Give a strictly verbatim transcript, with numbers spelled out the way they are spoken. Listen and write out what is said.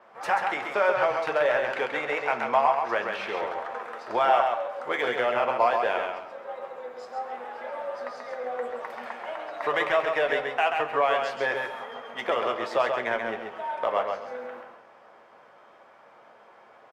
Taki, third home today ahead of Gardini and Mark Renshaw. Wow, we're going to go and have a lie down. From me, Calvin Kirby, and from Brian Smith, you've got to love your cycling, haven't you? Bye-bye.